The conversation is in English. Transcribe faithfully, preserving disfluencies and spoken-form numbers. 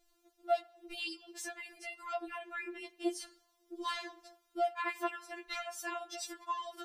Like being somebody who's in a girl who got an argument is wild, but I thought I was gonna pass out just from all the